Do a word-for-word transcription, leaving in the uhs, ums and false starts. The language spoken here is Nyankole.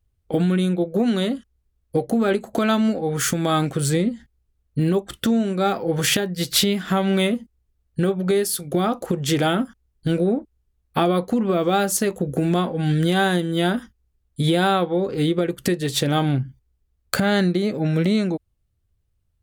Omuringo gumwe ogu barikukoramu obushumanguzi n'okutunga obushagiki hamwe n'obwesigwa kugira ngu abakuru babaase kuguma omu myanya yaabo ei barikutegyekeramu. Kandi omuringo